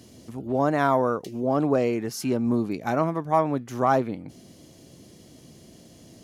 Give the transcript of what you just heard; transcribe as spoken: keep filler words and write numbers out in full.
one hour, one way to see a movie. I don't have a problem with driving.